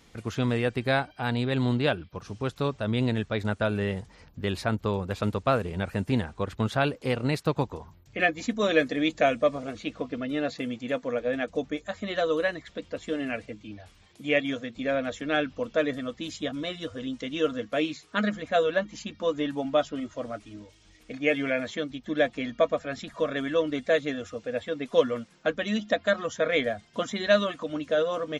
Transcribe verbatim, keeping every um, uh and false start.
Repercusión mediática a nivel mundial, por supuesto, también en el país natal de, del Santo, del Santo Padre, en Argentina. Corresponsal Ernesto Coco. El anticipo de la entrevista al Papa Francisco, que mañana se emitirá por la cadena COPE, ha generado gran expectación en Argentina. Diarios de tirada nacional, portales de noticias, medios del interior del país han reflejado el anticipo del bombazo informativo. El diario La Nación titula que el Papa Francisco reveló un detalle de su operación de colon al periodista Carlos Herrera, considerado el comunicador mejor